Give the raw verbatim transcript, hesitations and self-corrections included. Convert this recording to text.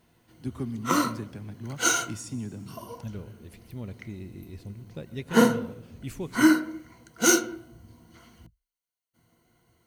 de communier, comme disait le Père Magloire, et signe d'amour. Alors, effectivement, la clé est sans doute là. Il y a quand même, il faut accepter.